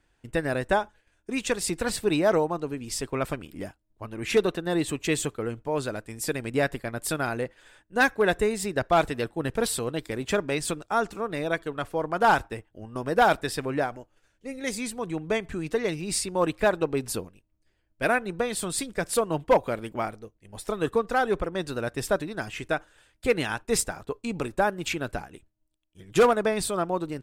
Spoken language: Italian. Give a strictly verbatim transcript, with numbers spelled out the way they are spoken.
In tenera età, Richard si trasferì a Roma dove visse con la famiglia. Quando riuscì ad ottenere il successo che lo impose l'attenzione mediatica nazionale, nacque la tesi da parte di alcune persone che Richard Benson altro non era che una forma d'arte, un nome d'arte se vogliamo, l'inglesismo di un ben più italianissimo Riccardo Benzoni. Per anni Benson si incazzò non poco al riguardo, dimostrando il contrario per mezzo dell'attestato di nascita che ne ha attestato i britannici natali. Il giovane Benson, a modo di